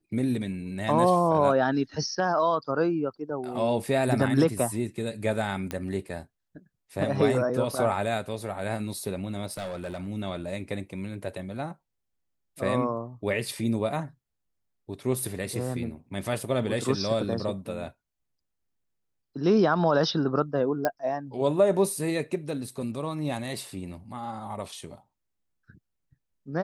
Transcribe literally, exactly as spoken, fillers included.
تمل من انها ناشفه، اه لا. يعني تحسها اه طريه كده اه فعلا عينه ومدملكه. الزيت كده جدع مدملكه. فاهم؟ ايوه وبعدين ايوه تعصر فعلا. عليها تعصر عليها نص ليمونه مثلا ولا ليمونه ولا ايا كان الكميه اللي انت هتعملها. فاهم؟ اه وعيش فينو بقى، وترص في العيش جامد. الفينو. ما ينفعش تاكلها بالعيش اللي وترص هو في اللي العيش برده الفينو. ده. ليه يا عم، هو العيش اللي برد هيقول لا يعني؟ والله بص، هي الكبده الاسكندراني يعني عيش فينو، ما اعرفش بقى.